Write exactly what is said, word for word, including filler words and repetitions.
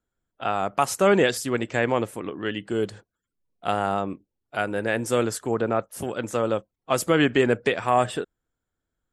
Uh, Bastoni actually, when he came on, I thought looked really good. Um, and then Nzola scored, and I thought Nzola, I was probably being a bit harsh at